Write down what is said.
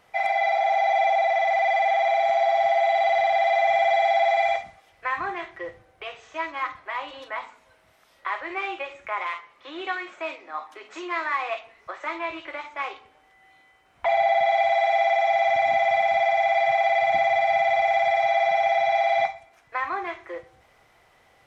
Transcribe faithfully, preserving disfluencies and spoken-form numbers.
まもなく列車が参ります。危ないですから黄色い線の内側へお下がりください。まもなく